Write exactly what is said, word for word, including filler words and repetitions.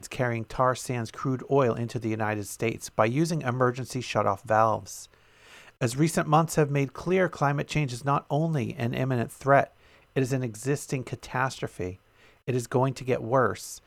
carrying tar sands crude oil into the United States by using emergency shutoff valves. As recent months have made clear, climate change is not only an imminent threat, it is an existing catastrophe. It is going to get worse,